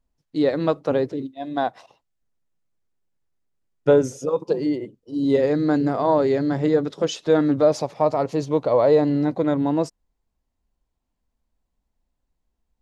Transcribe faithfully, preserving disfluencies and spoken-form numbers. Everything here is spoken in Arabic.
يا اما الطريقتين، يا اما بالظبط، ي- يا اما ان اه يا اما هي بتخش تعمل بقى صفحات على الفيسبوك او ايا يكن المنصه.